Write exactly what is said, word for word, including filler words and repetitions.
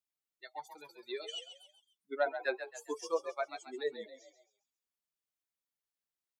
y apóstoles de Dios durante el transcurso de varios milenios.